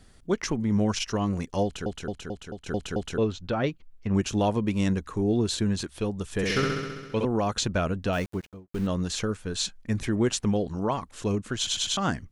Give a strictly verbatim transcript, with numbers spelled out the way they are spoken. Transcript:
Which will be more strongly altered? Alter, alter, alter, alter, alter, alter. Closed dike, in which lava began to cool as soon as it filled the fissure, or the rocks about a dike which opened on the surface, and through which the molten rock flowed for some time.